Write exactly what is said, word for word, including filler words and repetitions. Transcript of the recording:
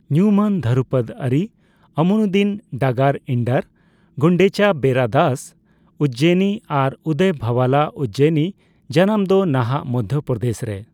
ᱧᱩᱢᱟᱱ ᱫᱷᱚᱨᱩᱯᱚᱫ ᱟᱹᱨᱤ, ᱚᱢᱚᱱᱩᱫᱫᱤᱱ ᱰᱟᱜᱟᱨ, ᱤᱱᱰᱟᱹᱨ, ᱜᱩᱱᱰᱮᱪᱟ ᱵᱮᱨᱟ ᱫᱟᱥ ᱩᱡᱡᱚᱭᱤᱱᱤ ᱟᱨ ᱩᱫᱚᱭ ᱵᱷᱟᱳয়াᱞ ᱟᱜ ᱩᱡᱡᱚᱭᱤᱱᱤ ᱡᱟᱱᱟᱢ ᱫᱚ ᱱᱟᱦᱟᱜ ᱢᱚᱫᱽᱫᱷᱚ ᱯᱨᱚᱫᱮᱥ ᱨᱮ ᱾